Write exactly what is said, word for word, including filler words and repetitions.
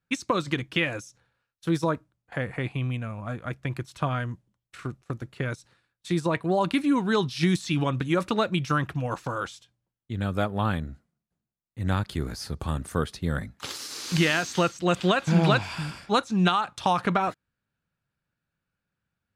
he's supposed to get a kiss. So he's like, hey, hey, Himino, I, I think it's time for, for the kiss. She's like, well, I'll give you a real juicy one, but you have to let me drink more first. You know, that line, innocuous upon first hearing. Yes, let's let's let's let's let's not talk about